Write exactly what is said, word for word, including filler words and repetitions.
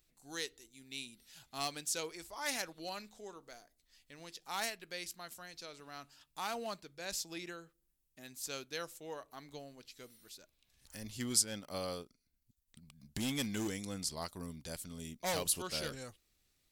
grit that you need. Um, and so if I had one quarterback in which I had to base my franchise around, I want the best leader, and so therefore I'm going with Jacoby Brissett. And he was in uh, being in New England's locker room definitely oh, helps with that. Oh, for sure. Yeah.